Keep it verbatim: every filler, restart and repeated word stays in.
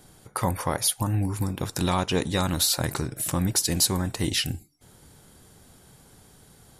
comprised one movement of the larger Janus cycle for mixed instrumentation.